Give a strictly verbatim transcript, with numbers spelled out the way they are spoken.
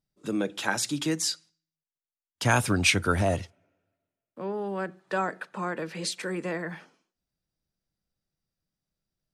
The McCaskey kids? Catherine shook her head. Oh, a dark part of history there.